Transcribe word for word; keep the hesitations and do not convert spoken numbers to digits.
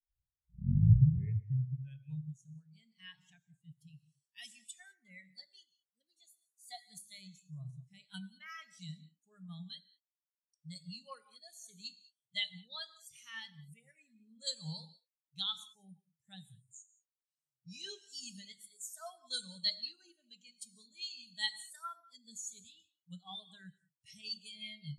We're going to pull you somewhere in Acts chapter fifteen. As you turn there, let me let me just set the stage for us, okay? Imagine for a moment that you are in a city that once had very little gospel presence. You even, it's, it's so little that you even begin to believe that some in the city, with all of their pagan and